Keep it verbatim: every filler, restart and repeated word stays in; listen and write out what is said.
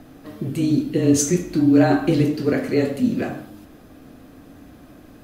di eh, scrittura e lettura creativa.